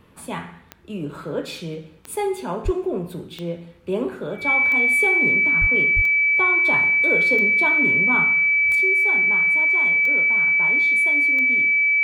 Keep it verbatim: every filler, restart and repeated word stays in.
下，与河池三桥中共组织联合召开乡民大会，刀斩恶绅张灵旺，清算马家寨恶霸白氏三兄弟。